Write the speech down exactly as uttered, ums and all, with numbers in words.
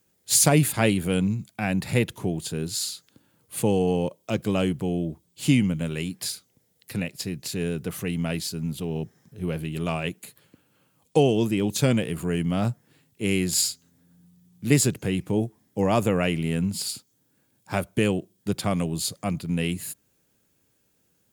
safe haven and headquarters for a global human elite connected to the Freemasons or whoever you like. Or the alternative rumour is lizard people or other aliens have built the tunnels underneath